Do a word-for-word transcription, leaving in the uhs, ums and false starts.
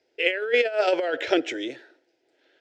area of our country